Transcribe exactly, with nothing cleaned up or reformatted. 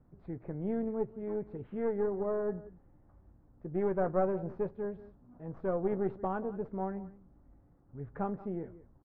to commune with you, to hear your word, to be with our brothers and sisters. And so we've responded this morning. We've come to you.